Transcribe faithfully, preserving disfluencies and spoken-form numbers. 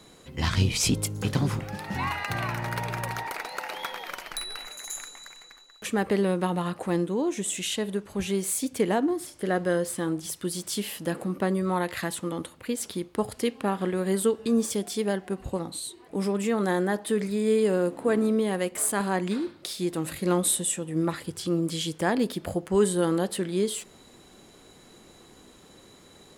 La réussite est en vous. Je m'appelle Barbara Coindo, je suis chef de projet Citélab. Citélab, c'est un dispositif d'accompagnement à la création d'entreprises qui est porté par le réseau Initiative Alpes-Provence. Aujourd'hui, on a un atelier euh, co-animé avec Sarah Lee, qui est en freelance sur du marketing digital et qui propose un atelier sur